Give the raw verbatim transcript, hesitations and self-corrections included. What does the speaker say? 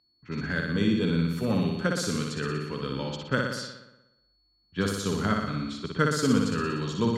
had made an informal pet cemetery for their lost pets. Just so happens the pet cemetery was located